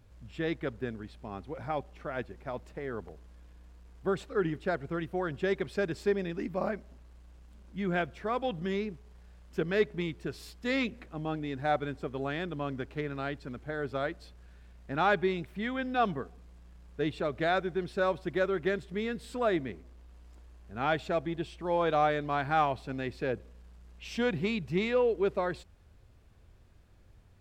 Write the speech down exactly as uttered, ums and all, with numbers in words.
Jacob then responds. What, how tragic, how terrible. Verse thirty of chapter thirty-four, and Jacob said to Simeon and Levi, you have troubled me to make me to stink among the inhabitants of the land, among the Canaanites and the Perizzites. And I being few in number, they shall gather themselves together against me and slay me. And I shall be destroyed, I and my house. And they said, should he deal with our